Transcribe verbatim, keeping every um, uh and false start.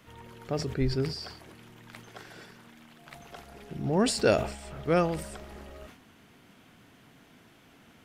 Puzzle pieces. More stuff. Well.